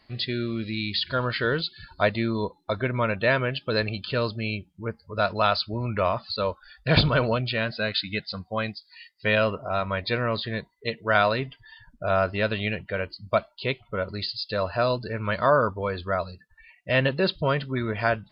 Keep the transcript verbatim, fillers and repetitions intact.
to the skirmishers. I do a good amount of damage, but then he kills me with, with that last wound off. So there's my one chance to actually get some points. Failed. Uh, my general's unit, it rallied. Uh, the other unit got its butt kicked, but at least it still held. And my R R boys rallied. And at this point, we had